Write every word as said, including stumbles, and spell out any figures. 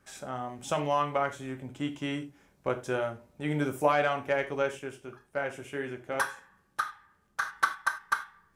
Um, some long boxes you can key key, but uh, you can do the fly down cackle. That's just a faster series of cuts.